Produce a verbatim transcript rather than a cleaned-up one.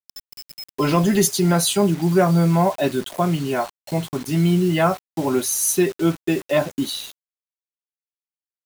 Aujourd'hui, l'estimation du gouvernement est de trois milliards, contre dix milliards pour le C E P R I.